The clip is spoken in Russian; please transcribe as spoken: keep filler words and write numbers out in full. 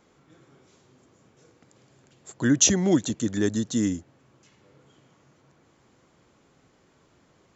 включи мультики для детей